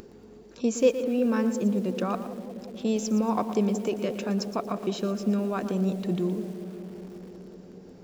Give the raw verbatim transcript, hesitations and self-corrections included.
He said three months into the job, he is more optimistic that transport officials know what they need to do.